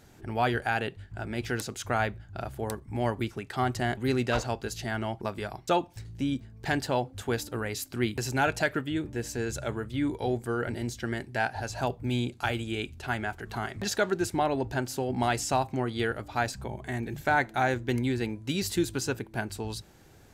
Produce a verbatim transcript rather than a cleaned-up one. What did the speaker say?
And while you're at it, uh, make sure to subscribe uh, for more weekly content. It really does help this channel. Love y'all. So the Pentel Twist Erase three. This is not a tech review. This is a review over an instrument that has helped me ideate time after time. I discovered this model of pencil my sophomore year of high school. And in fact, I've been using these two specific pencils